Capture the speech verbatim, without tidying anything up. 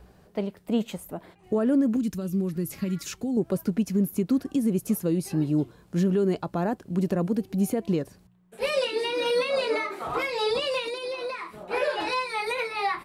электричество. У Алены будет возможность ходить в школу, поступить в институт и завести свою семью. Вживленный аппарат будет работать пятьдесят лет.